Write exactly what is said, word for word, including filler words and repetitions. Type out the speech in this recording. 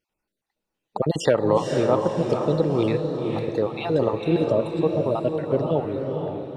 Conèixer-lo li va permetre contribuir a la teoria de la utilitat formulada per Bernoulli.